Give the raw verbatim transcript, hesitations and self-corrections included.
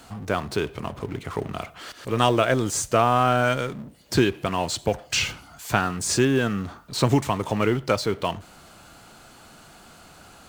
den typen av publikationer. Och den allra äldsta typen av sportfanzine som fortfarande kommer ut dessutom